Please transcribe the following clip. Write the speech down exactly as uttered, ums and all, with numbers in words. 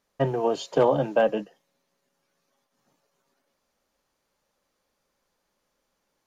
and was still embedded.